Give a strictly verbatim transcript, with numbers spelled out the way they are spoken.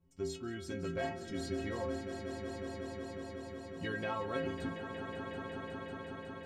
The screws in the back to secure. You're now ready to